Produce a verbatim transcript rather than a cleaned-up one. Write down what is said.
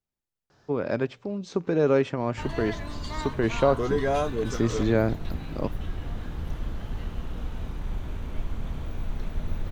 Pô, era tipo um de super-herói chamado Super, Super Tô Choque. ligado, Não esse sei se é. já.